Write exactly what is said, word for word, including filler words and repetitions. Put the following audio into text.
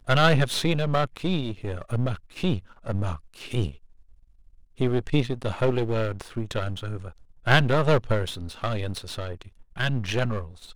And I have seen a marquis here, a marquis, a marquis. He repeated the holy word three times over. And other persons high in society, and generals,